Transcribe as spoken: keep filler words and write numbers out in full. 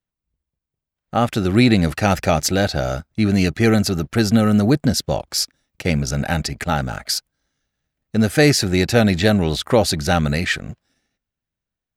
After the reading of Cathcart's letter, even the appearance of the prisoner in the witness box came as an anticlimax. In the face of the Attorney General's cross-examination,